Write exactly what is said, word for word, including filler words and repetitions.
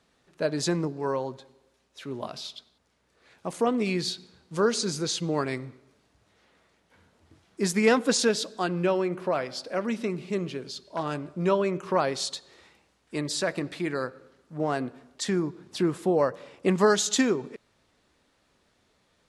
that is in the world through lust. Now, from these verses this morning is the emphasis on knowing Christ. Everything hinges on knowing Christ in Second Peter one, two through four. In verse two,